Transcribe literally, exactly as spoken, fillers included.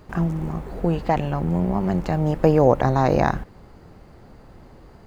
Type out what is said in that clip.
เอามาคุยกันแล้วมึงว่ามันจะมีประโยชน์อะไรอ่ะ